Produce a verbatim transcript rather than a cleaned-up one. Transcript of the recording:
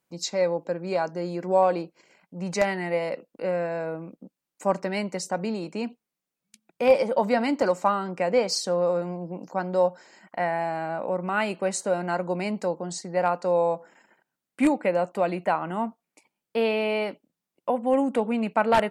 dicevo, per via dei ruoli di genere eh, fortemente stabiliti. E ovviamente lo fa anche adesso, quando eh, ormai questo è un argomento considerato più che d'attualità, no? E ho voluto quindi parlare